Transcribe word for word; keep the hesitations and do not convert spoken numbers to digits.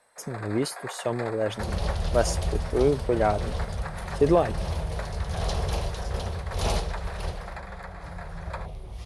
невісту всьому ближньому, вас святую болярину. Сідлай!